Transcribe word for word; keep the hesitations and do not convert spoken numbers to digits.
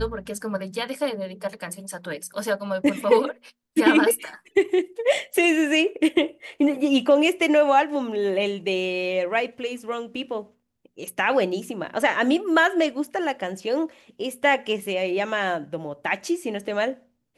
porque es como de ya deja de dedicarle canciones a tu ex. O sea, como de por favor, ya Sí, basta. sí, sí, sí. Y, y con este nuevo álbum, el de Right Place, Wrong People, está buenísima. O sea, a mí más me gusta la canción esta que se llama Domotachi, si no estoy mal.